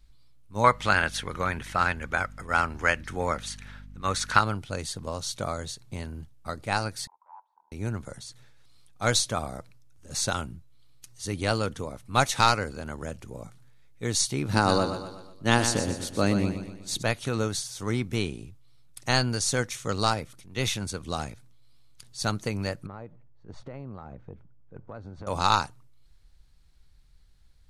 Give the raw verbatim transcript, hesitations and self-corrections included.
More planets we're going to find about around red dwarfs, the most commonplace of all stars in our galaxy, the universe. Our star, the Sun, is a yellow dwarf, much hotter than a red dwarf. Here's Steve Howlett, NASA, explaining Speculoos three b and the search for life, conditions of life, something that might sustain life if it wasn't so hot.